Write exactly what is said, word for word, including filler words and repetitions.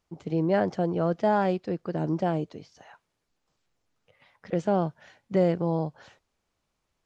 드리면 전 여자아이도 있고 남자아이도 있어요. 그래서 네, 뭐